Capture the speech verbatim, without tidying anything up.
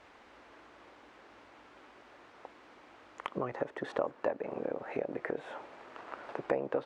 Might have to start dabbing though here because the paint doesn't